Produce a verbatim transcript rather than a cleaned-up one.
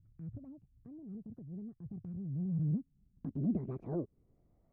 आफूबाहेक अन्य मानिसहरूको जीवनमा असर पार्ने निर्णयहरू लिन अति नै डर लाग्छ।